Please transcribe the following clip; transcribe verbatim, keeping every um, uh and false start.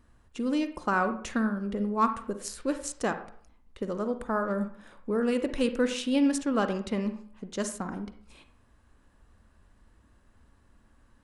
Julia Cloud turned and walked with swift step to the little parlor where lay the paper she and Mister Luddington had just signed.